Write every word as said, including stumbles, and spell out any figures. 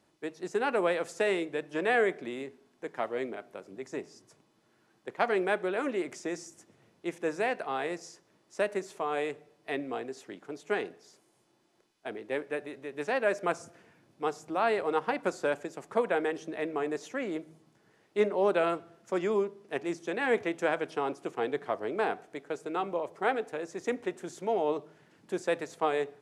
which is another way of saying that generically the covering map doesn't exist. The covering map will only exist if the zi's satisfy n minus three constraints. I mean, the, the, the, the zi's must, must lie on a hypersurface of codimension n minus three in order for you, at least generically, to have a chance to find a covering map, because the number of parameters is simply too small to satisfy